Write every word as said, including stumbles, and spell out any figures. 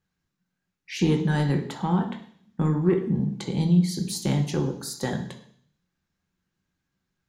She had neither taught nor written to any substantial extent.